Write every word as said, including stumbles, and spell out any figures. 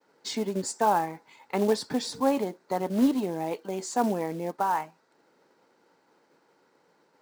shooting star and was persuaded that a meteorite lay somewhere nearby.